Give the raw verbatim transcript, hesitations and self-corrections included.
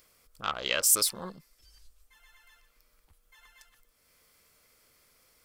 Ah, yes, this one.